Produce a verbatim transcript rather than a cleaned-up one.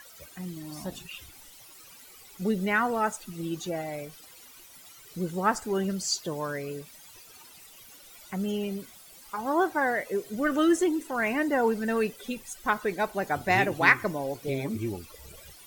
I know. Such a shame. We've now lost V J. We've lost William Story. I mean, all of our... We're losing Ferrando, even though he keeps popping up like a bad he, whack-a-mole game. He won't go away.